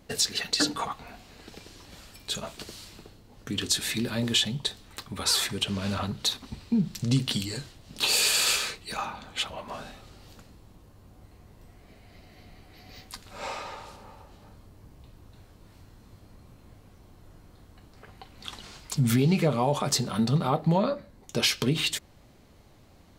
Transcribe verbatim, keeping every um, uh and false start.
Letztlich an diesem Korken. So, wieder zu viel eingeschenkt. Was führte meine Hand? Die Gier. Ja, schauen wir mal. Weniger Rauch als in anderen Ardmore. Das spricht